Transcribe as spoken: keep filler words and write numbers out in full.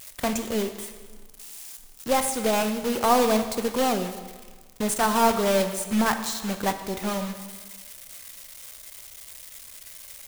twenty-eight. Yesterday we all went to the grave, Mister Hargrave's much neglected home.